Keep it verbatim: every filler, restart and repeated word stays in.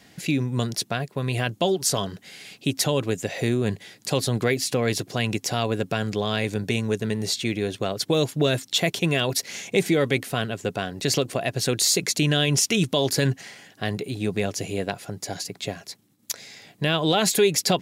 A few months back when we had Bolts on. He toured with The Who and told some great stories of playing guitar with the band live and being with them in the studio as well. It's worth, worth checking out if you're a big fan of the band. Just look for episode sixty-nine, Steve Bolton, and you'll be able to hear that fantastic chat. Now, last week's top